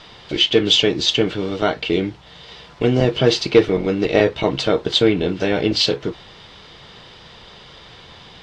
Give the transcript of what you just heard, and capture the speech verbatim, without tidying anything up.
which demonstrate the strength of a vacuum. When they are placed together and when the air pumped out between them, they are inseparable.